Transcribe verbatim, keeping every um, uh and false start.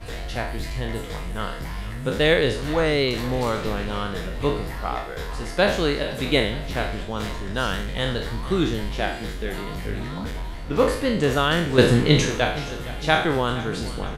chapters ten to twenty-nine. But there is way more going on in the book of Proverbs, especially at the beginning, chapters one through nine, and the conclusion, chapters thirty and thirty-one. The book's been designed with an introduction, chapter one, verses one